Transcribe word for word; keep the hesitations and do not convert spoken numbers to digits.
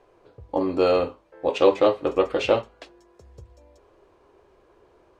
on the watch ultra for the blood pressure.